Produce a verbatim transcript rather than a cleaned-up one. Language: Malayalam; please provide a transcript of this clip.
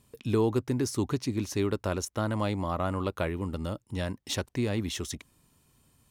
ലോകത്തിന്റെ സുഖചികിത്സയുടെ തലസ്ഥാനമായി മാറാനുള്ള കഴിവുണ്ടെന്ന് ഞാൻ ശക്തിയായി വിശ്വസിക്കുന്നു.